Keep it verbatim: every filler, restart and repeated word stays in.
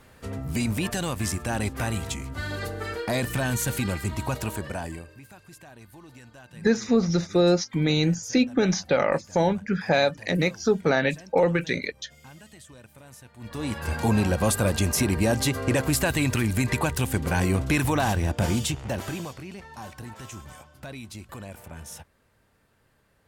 Vi invitano a visitare Parigi. Air France fino al ventiquattro febbraio vi fa acquistare volo di andata. This was the first main sequence star found to have an exoplanet orbiting it. Andate su airfrance punto it o nella vostra agenzia di viaggi ed acquistate entro il ventiquattro febbraio per volare a Parigi dal primo aprile al trenta giugno. Parigi con Air France.